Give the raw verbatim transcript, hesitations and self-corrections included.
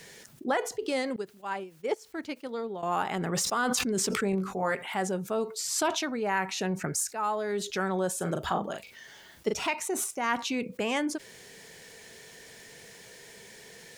Let's begin with why this particular law and the response from the Supreme Court has evoked such a reaction from scholars, journalists, and the public. The Texas statute bans